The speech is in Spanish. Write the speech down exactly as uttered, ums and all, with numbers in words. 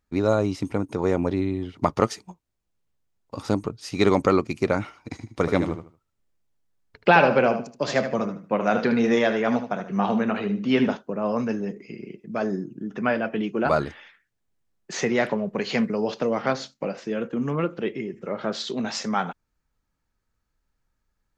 vida y simplemente voy a morir más próximo. Por ejemplo, si quiero comprar lo que quiera, por ejemplo. Claro, pero, o sea, por, por darte una idea, digamos, para que más o menos entiendas por a dónde eh, va el, el tema de la película, Vale. sería como, por ejemplo, vos trabajas, para darte un número, tra- eh, trabajas una semana.